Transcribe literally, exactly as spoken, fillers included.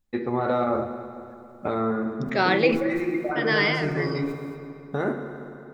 ये तुम्हारा अ, garlic blueberry बनाया है मैंने। ब्लूबेरी। हाँ।